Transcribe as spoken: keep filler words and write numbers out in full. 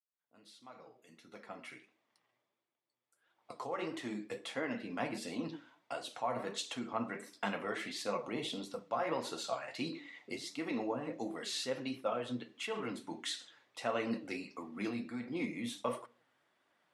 and smuggle into the country. According to Eternity magazine, as part of its two hundredth anniversary celebrations, the Bible Society is giving away over seventy thousand children's books telling the really good news of